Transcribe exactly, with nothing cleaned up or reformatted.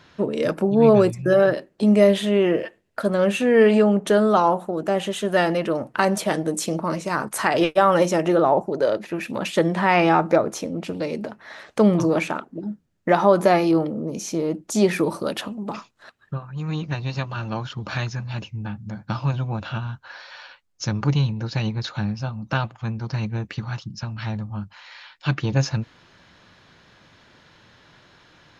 不也，不因为过我觉感觉得应该是可能是用真老虎，但是是在那种安全的情况下采样了一下这个老虎的，比如什么神态呀、表情之类的动作啊啥的，然后再用那些技术合成吧。啊，因为感觉想把老鼠拍真还挺难的。然后如果它整部电影都在一个船上，大部分都在一个皮划艇上拍的话，它别的成